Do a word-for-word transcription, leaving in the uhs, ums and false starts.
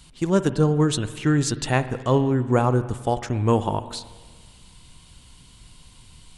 He led the Delawares in a furious attack that utterly routed the faltering Mohawks.